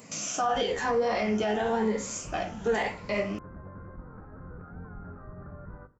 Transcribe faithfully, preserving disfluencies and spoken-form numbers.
solid colour and the other one is like black and